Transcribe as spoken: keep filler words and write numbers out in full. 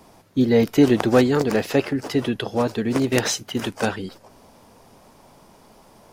Il a été le doyen de la faculté de droit de l'université de Paris.